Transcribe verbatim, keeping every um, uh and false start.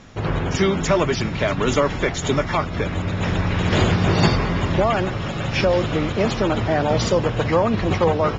Two television cameras are fixed in the cockpit. One showed the instrument panel so that the drone controller